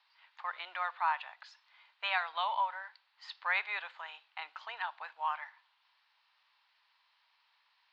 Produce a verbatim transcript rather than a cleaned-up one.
For indoor projects, they are low odor, spray beautifully, and clean up with water.